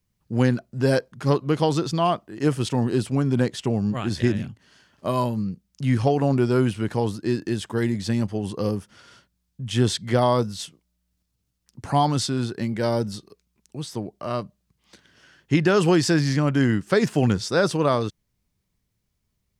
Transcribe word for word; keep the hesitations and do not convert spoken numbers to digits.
when that because it's not if a storm, it's when the next storm right, is yeah, hitting. Yeah. Um, you hold on to those because it, it's great examples of just God's promises and God's what's the uh, he does what he says he's going to do. Faithfulness. That's what I was.